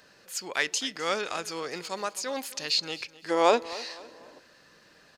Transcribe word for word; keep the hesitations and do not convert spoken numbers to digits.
zu I T-Girl, also Informationstechnik-Girl.